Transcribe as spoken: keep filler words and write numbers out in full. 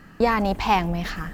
ยานี้แพงไหมคะ